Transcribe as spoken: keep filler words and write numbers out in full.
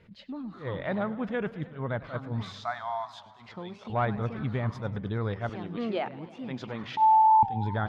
Yeah, and uh, we've had a few people on that platform say, oh, some things are being delayed, but I think you've answered that a bit earlier, haven't you? Yeah. Things are being sh**, things are going